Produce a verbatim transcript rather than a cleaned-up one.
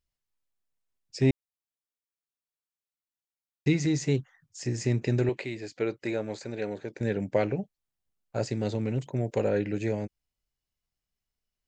Sí, sí, sí, sí, sí, sí entiendo lo que dices, pero digamos tendríamos que tener un palo, así más o menos como para irlo llevando.